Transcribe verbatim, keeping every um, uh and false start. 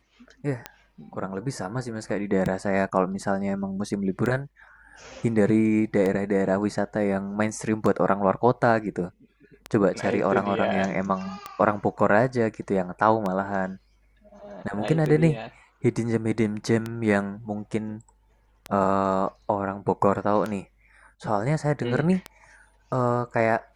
Ya, kurang lebih sama sih Mas kayak di daerah saya. Kalau misalnya emang musim liburan, hindari daerah-daerah wisata yang mainstream buat orang luar kota gitu. Coba Nah cari itu orang-orang dia. yang emang orang Bogor aja gitu yang tahu malahan. Nah, Nah mungkin itu ada nih dia. hidden gem hidden gem yang mungkin eh, orang Bogor tahu nih. Soalnya saya denger Hmm. nih eh, kayak